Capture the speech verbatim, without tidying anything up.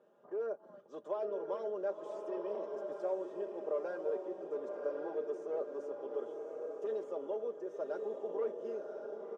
Затова е нормално някои системи, специално зенитно управляеми ракети, да не, да не могат да се, да се поддържат. Те не са много, те са няколко бройки.